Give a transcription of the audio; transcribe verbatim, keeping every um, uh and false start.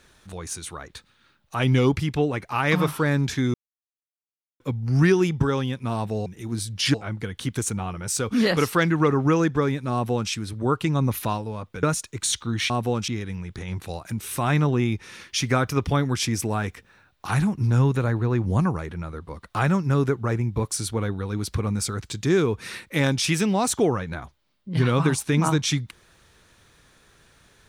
voice is right. I know people, like I have a friend who, a really brilliant novel. It was, just, I'm going to keep this anonymous. So, yes. But a friend who wrote a really brilliant novel and she was working on the follow-up, but just excruciating, novel and excruciatingly painful. And finally she got to the point where she's like, I don't know that I really want to write another book. I don't know that writing books is what I really was put on this earth to do. And she's in law school right now. You know, wow. There's things wow. that she